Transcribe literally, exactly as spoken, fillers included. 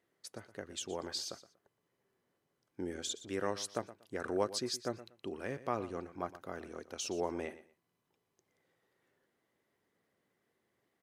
kävi Suomessa. Myös Virosta ja Ruotsista tulee paljon matkailijoita Suomeen.